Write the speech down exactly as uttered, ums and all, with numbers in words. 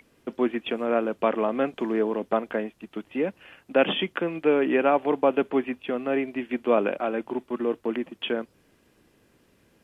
poziționări ale Parlamentului European ca instituție, dar și când era vorba de poziționări individuale ale grupurilor politice